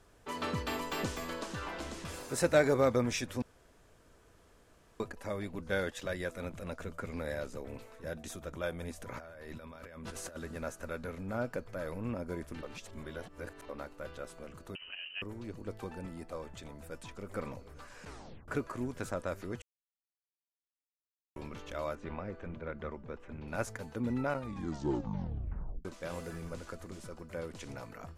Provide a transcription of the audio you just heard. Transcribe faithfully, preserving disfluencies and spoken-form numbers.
በሰጣ ገባ በምሽቱ ወቅታዊ ጉዳዮች ላይ ያጠነጠነ ክርክር ነው የያዘው። የአዲሱ ጠቅላይ ሚኒስትር ኃይለማርያም ደሳለኝን አስተዳደርና ቀጣዩን አገሪቱን ለምሽቱን ቢለተተውን አቅጣጫ አስመልክቶ የሁለት ወገን እይታዎችን የሚፈትሽ ክርክር ነው። ክርክሩ ተሳታፊዎች ምርጫ ዋዜማ የተንደረደሩበትን እናስቀድምና የዛሬ ኢትዮጵያን ወደሚመለከቱ ርዕሰ ጉዳዮች እናምራ።